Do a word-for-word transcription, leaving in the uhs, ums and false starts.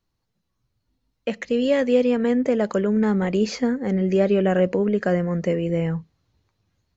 Escribía diariamente la columna amarilla en el diario La República de Montevideo.